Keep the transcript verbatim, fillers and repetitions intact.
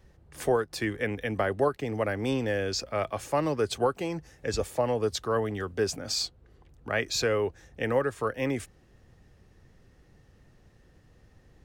for it to, and, and by working, what I mean is uh, a funnel that's working is a funnel that's growing your business, right? So in order for any